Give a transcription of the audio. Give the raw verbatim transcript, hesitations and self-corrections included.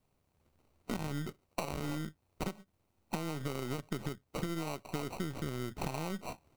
And I, I was elected to two law courses in college.